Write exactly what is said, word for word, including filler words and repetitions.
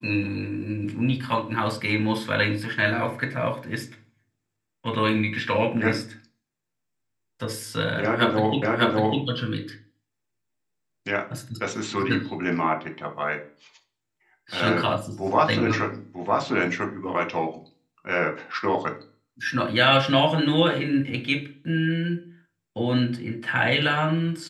ein Unikrankenhaus gehen muss, weil er nicht so schnell aufgetaucht ist oder irgendwie gestorben ja. ist. Das äh, ja, hört man ja, genau. schon mit. Ja, das, das, das ist so die Problematik dabei. Schon krass. Äh, wo, warst du denn schon, wo warst du denn schon überall tauchen? Äh, Schnorcheln? Schno ja, Schnorcheln nur in Ägypten und in Thailand